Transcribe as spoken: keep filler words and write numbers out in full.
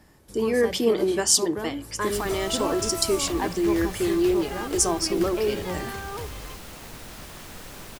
The European Investment Bank, the financial institution of the European Union, is also located there.